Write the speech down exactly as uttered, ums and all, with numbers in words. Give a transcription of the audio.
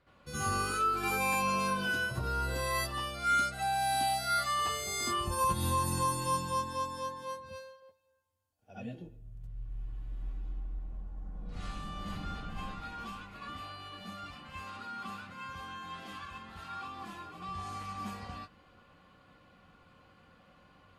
À bientôt.